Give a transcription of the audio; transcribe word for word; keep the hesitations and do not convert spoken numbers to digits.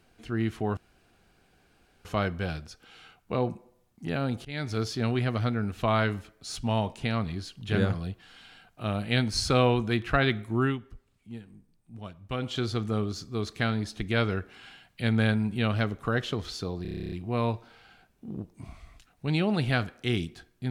three, four, five beds. Well, you know, in Kansas, you know, we have one hundred five small counties generally. Yeah. Uh, and so they try to group, you know, what, bunches of those those counties together and then, you know, have a correctional facility. Well, when you only have eight,